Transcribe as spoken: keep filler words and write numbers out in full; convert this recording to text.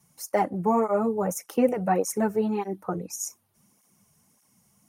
that Boro was killed by Slovenian police.